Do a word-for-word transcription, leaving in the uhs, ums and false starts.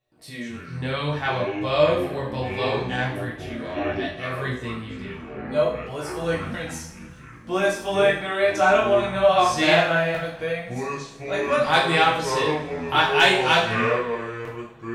to know how above or below average you are at everything you do. Nope, blissful ignorance. Blissful ignorance. I don't want to know how See, bad I am at things. Like, what? I'm the opposite. I, I, I,